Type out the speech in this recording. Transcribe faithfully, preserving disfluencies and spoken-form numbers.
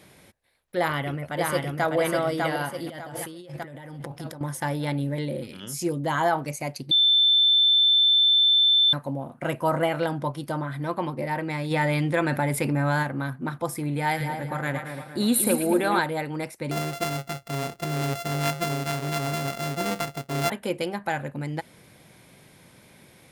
Claro, me parece que está bueno ir a, ir a Tafí, explorar un poquito más ahí a nivel de Ujú. ciudad, aunque sea chiquito, como recorrerla un poquito más, ¿no? Como quedarme ahí adentro me parece que me va a dar más, más posibilidades de recorrer. Y seguro haré alguna experiencia de estas que, que me mencionas, de alguna- alguna en particular que tengas para recomendar.